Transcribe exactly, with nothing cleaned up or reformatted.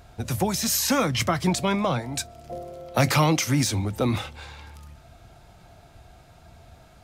The voices surge back into my mind. I can't reason with them.